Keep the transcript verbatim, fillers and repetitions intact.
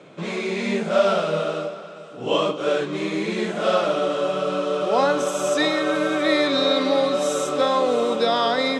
وبنيها والسر المستودع